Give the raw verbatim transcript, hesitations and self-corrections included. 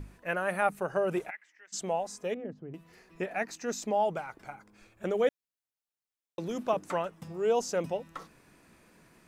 And I have for her the extra small, stay here, sweetie, the extra small backpack. And the way, loop up front, real simple.